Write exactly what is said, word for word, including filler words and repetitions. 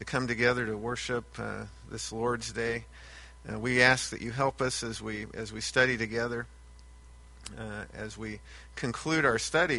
to come together to worship uh, this Lord's Day. Uh, we ask that you help us as we as we study together, uh, as we conclude our study.